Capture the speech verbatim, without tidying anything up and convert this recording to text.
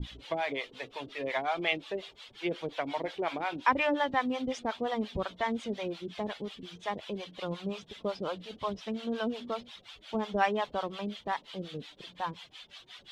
pague desconsideradamente y después estamos reclamando. Arriola también destacó la importancia de evitar utilizar electrodomésticos o equipos tecnológicos cuando haya tormenta eléctrica.